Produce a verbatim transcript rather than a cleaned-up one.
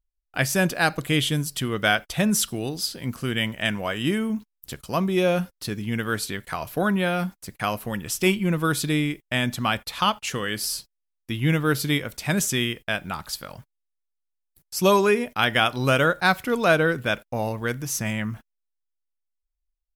I sent applications to about ten schools, including N Y U, to Columbia, to the University of California, to California State University, and to my top choice, the University of Tennessee at Knoxville. Slowly, I got letter after letter that all read the same.